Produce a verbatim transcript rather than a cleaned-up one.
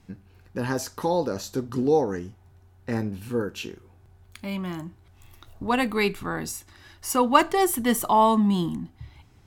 that has called us to glory and virtue. Amen. What a great verse. So what does this all mean?